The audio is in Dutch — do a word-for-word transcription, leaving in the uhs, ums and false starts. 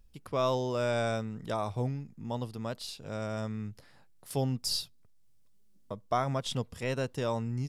Ik wel uh, ja, Hong, man of the match. Um, ik vond een paar matchen op rij dat hij al niet